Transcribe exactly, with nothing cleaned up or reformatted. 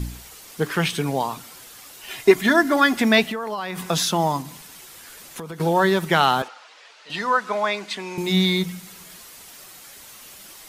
the Christian walk. If you're going to make your life a song for the glory of God, you are going to need